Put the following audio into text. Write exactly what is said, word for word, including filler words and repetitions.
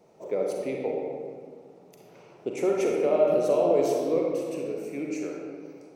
God's people. The Church of God has always looked to the future